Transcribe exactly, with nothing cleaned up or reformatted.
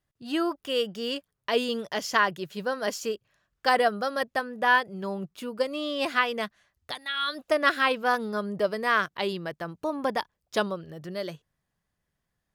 U ꯀꯦꯒꯤ ꯑꯌꯤꯡ ꯑꯁꯥꯒꯤ ꯐꯤꯚꯝ ꯑꯁꯤ ꯀꯔꯝꯕ ꯃꯇꯝꯗ ꯅꯣꯡ ꯆꯨꯒꯅꯤ ꯍꯥꯏꯅ ꯀꯅꯥꯝꯇꯅ ꯍꯥꯏꯕ ꯉꯝꯗꯕꯅ ꯑꯩ ꯃꯇꯝ ꯄꯨꯝꯕꯗ ꯆꯃꯝꯅꯗꯨꯅ ꯂꯩ꯫